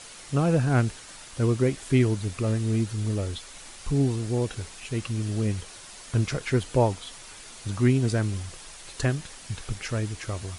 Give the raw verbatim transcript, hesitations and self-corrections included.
On either hand there were great fields of glowing reeds and willows, pools of water shaking in the wind, and treacherous bogs, as green as emerald, to tempt and to betray the traveller.